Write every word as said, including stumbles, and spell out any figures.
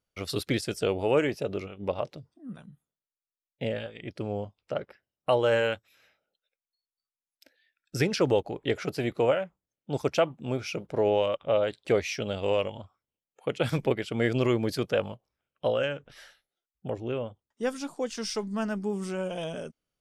Що в суспільстві це обговорюється дуже багато. Не. І, і тому так. Але з іншого боку, якщо це вікове, ну хоча б ми ще про е, тьощу не говоримо. Хоча поки що ми ігноруємо цю тему. Але, можливо. Я вже хочу, щоб в мене був вже